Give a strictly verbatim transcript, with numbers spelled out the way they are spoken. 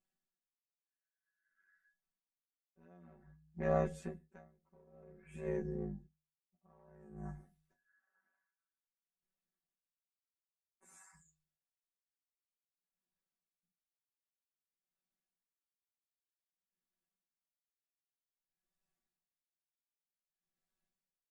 Değil mi? Gerçekten kolay bir şey değil. Aynen.